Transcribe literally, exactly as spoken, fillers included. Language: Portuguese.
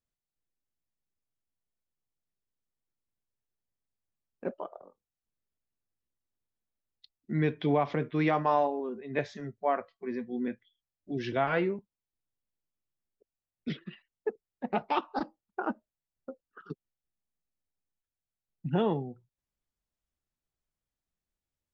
Epá, meto à frente do Yamal em décimo quarto, por exemplo, meto o Gaio. Não,